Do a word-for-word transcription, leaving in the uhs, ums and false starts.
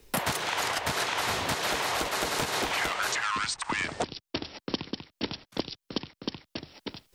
Counter-terrorists win.